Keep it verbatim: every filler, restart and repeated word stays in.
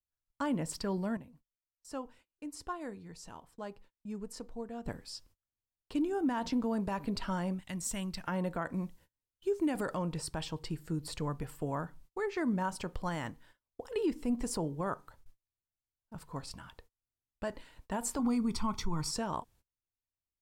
Ina's still learning. So inspire yourself like you would support others. Can you imagine going back in time and saying to Ina Garten, "You've never owned a specialty food store before. Where's your master plan? Why do you think this will work?" Of course not. But that's the way we talk to ourselves.